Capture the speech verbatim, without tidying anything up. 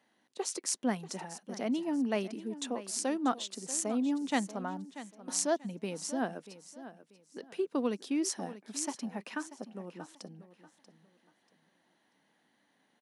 Just explain to her that any young lady who talks so much to the same young gentleman will certainly be observed, that people will accuse her of setting her cap at Lord Lufton.